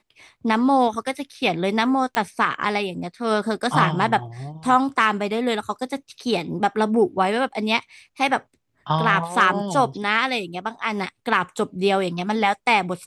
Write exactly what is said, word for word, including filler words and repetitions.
นะโมเขาก็จะเขียนเลยนะโมตัสสะอะไรอย่างเงี้ยเธอเธอก็อ๋อสามารถแบบท่องตามไปได้เลยแล้วเขาก็จะเขียนแบบระบุไว้ว่าแบบอันเนี้ยให้แบบอ๋อกราบสามจบนะอะไรอย่างเงี้ยบางอันอะกราบจบเดียวอย่างเงี้ยมันแล้วแต่บท